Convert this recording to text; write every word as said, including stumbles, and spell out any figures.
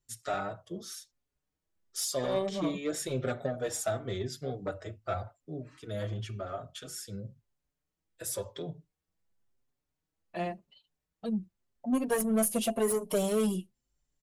status. Só Aham. que, assim, pra conversar mesmo, bater papo, que nem a gente bate, assim, é só tu. É. Hum. Amiga das meninas que eu te apresentei.